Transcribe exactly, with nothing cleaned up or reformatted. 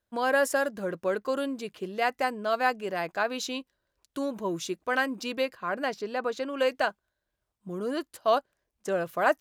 मरसर धडपड करून जिखिल्ल्या त्या नव्या गिरायकाविशीं तूं भौशीकपणान जीबेक हाड नाशिल्लेभशेन उलयता, म्हणूनच हो जळफळाट